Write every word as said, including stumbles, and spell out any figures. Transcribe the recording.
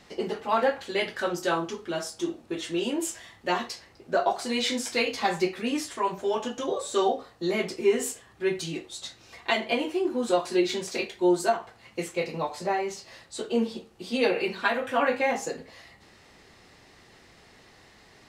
In the product, lead comes down to plus two, which means that the oxidation state has decreased from four to two, so lead is reduced. And anything whose oxidation state goes up is getting oxidized. So in he here in hydrochloric acid,